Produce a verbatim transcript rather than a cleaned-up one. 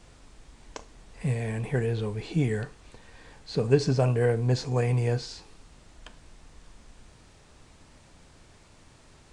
And here it is over here. So this is under miscellaneous.